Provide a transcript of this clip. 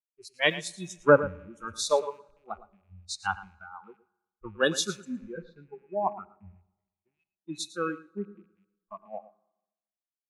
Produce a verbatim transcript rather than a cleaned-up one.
His Majesty's revenues are seldom collected in this happy valley. The rents are dubious, and the water is very quickly cut off.